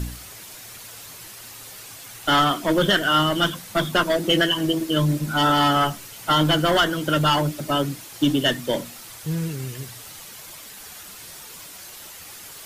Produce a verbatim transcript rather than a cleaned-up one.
Uh, opo sir, uh, mas mas kaunti na lang din yung uh, uh, gagawa ng trabaho sa pagbibilad po. Mm-hmm.